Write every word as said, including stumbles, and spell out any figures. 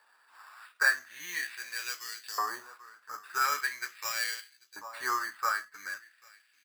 spent years in the laboratory observing the fire that purified the meth.